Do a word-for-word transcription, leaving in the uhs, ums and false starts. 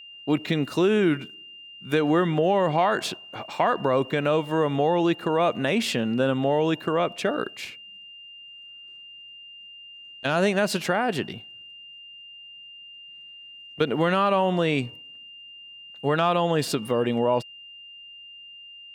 would conclude that we're more heart, heartbroken over a morally corrupt nation than a morally corrupt church. And I think that's a tragedy. But we're not only we're not only subverting, we're also